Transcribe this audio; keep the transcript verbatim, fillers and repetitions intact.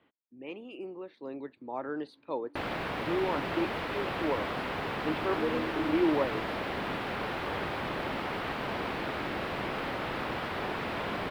Many English-language modernist poets drew on Shakespeare's works, interpreted in new ways.